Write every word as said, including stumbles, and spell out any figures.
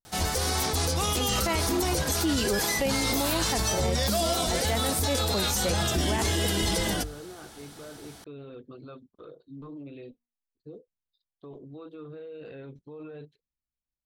Credu mai ti yw'r ffrind mwyaf hyfryd a dyna sydd bwysig ti wedi. एक बार एक मतलब लोग मिले थे तो वो जो है बोल रहे थे